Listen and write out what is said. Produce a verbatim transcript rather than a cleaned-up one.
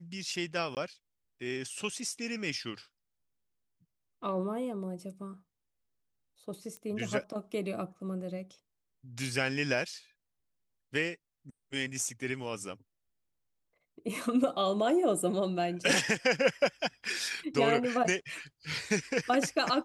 bir şey daha var. Ee, sosisleri meşhur. Almanya mı acaba? Sosis deyince Düze- hot dog geliyor aklıma direkt. Düzenliler ve mühendislikleri muazzam. Yani Almanya o zaman bence. Doğru. Yani baş, Ne? başka